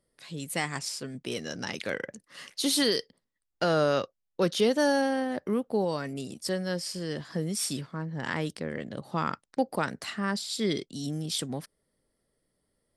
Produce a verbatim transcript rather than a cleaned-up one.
陪在他身边的那一个人。就是呃，我觉得如果你真的是很喜欢、很爱一个人的话，不管他是以你什么